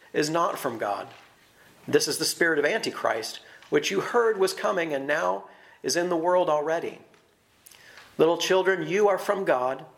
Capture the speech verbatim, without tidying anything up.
is not from God. This is the spirit of Antichrist, which you heard was coming and now is in the world already. Little children, you are from God